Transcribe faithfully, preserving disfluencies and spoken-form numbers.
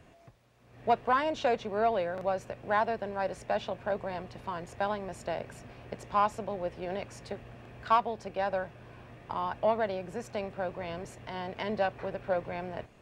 What Brian showed you earlier was that rather than write a special program to find spelling mistakes, it's possible with Unix to cobble together uh, already existing programs and end up with a program that